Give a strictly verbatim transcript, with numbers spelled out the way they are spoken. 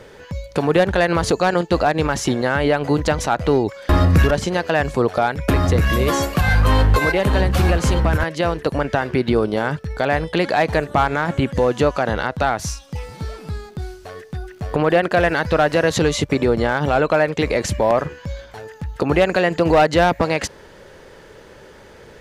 Kemudian kalian masukkan untuk animasinya yang guncang satu. Durasinya kalian fullkan, klik checklist. Kemudian kalian tinggal simpan aja untuk mentahan videonya. Kalian klik icon panah di pojok kanan atas. Kemudian kalian atur aja resolusi videonya, lalu kalian klik ekspor. Kemudian kalian tunggu aja pengeks